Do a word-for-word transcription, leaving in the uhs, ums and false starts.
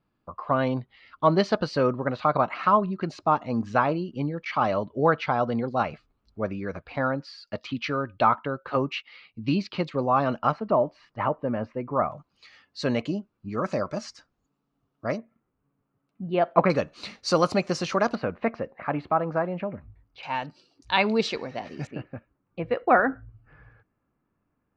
or crying. On this episode, we're going to talk about how you can spot anxiety in your child or a child in your life. Whether you're the parents, a teacher, doctor, coach, these kids rely on us adults to help them as they grow. So, Nikki, you're a therapist, right? Yep. Okay, good. So let's make this a short episode. Fix it. How do you spot anxiety in children? Chad, I wish it were that easy. If it were,